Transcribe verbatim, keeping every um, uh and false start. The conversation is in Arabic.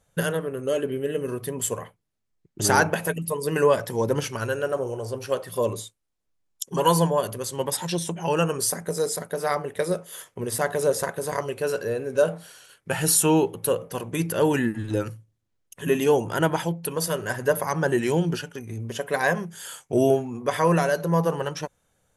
لا، انا من النوع اللي بيمل من الروتين بسرعه. ساعات مم. بحتاج لتنظيم الوقت، هو ده مش معناه ان انا ما بنظمش وقتي خالص. بنظم وقت، بس ما بصحاش الصبح اقول انا من الساعه كذا للساعه كذا هعمل كذا، ومن الساعه كذا للساعه كذا هعمل كذا، لان ده بحسه ت- تربيط قوي لليوم. انا بحط مثلا اهداف عامه لليوم بشكل بشكل عام، وبحاول على قد ما اقدر ما انامش